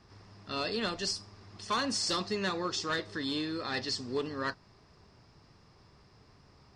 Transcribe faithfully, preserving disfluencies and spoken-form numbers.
Uh, you know, just find something that works right for you. I just wouldn't recommend